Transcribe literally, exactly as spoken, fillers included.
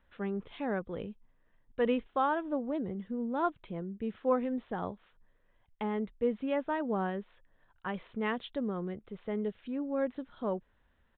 suffering terribly, but he thought of the women who loved him before himself, and, busy as I was, I snatched a moment to send a few words of hope